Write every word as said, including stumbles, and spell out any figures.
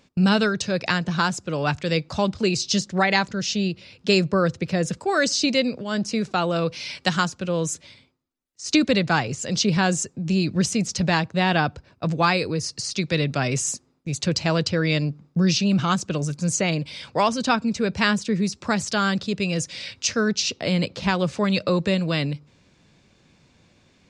mother took at the hospital after they called police just right after she gave birth, because, of course, she didn't want to follow the hospital's stupid advice. And she has the receipts to back that up of why it was stupid advice. These totalitarian regime hospitals. It's insane. We're also talking to a pastor who's pressed on keeping his church in California open when